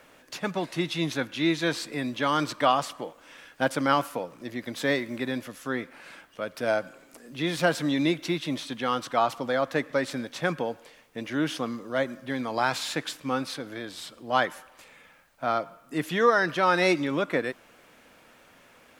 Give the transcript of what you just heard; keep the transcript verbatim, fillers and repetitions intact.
temple teachings of Jesus in John's gospel. That's a mouthful. If you can say it, you can get in for free. But uh, Jesus has some unique teachings to John's gospel. They all take place in the temple in Jerusalem right during the last six months of his life. Uh, if you are in John eight and you look at it,